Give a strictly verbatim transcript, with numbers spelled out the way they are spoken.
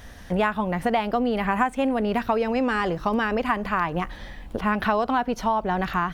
สัญญาของนักแสดงก็มีนะคะถ้าเช่นวันนี้ถ้าเขายังไม่มาหรือเขามาไม่ทันถ่ายเนี่ยทางเขาก็ต้องรับผิดชอบแล้วนะคะ